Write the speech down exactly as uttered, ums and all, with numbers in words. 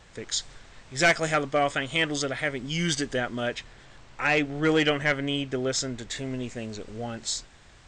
fix exactly how the Baofeng handles it. I haven't used it that much. I really don't have a need to listen to too many things at once.